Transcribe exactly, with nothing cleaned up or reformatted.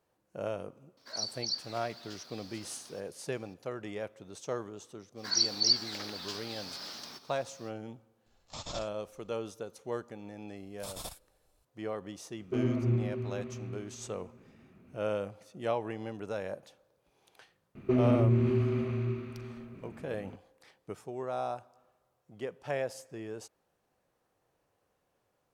Uh, I think tonight there's going to be, at seven thirty after the service, there's going to be a meeting in the Berean classroom uh, for those that's working in the uh, B R B C booth and the Appalachian booth. So uh, y'all remember that. Um, okay, before I get past this,